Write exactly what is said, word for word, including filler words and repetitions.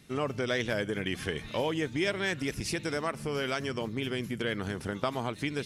Norte de la isla de Tenerife. Hoy es viernes diecisiete de marzo del año dos mil veintitrés. Nos enfrentamos al fin de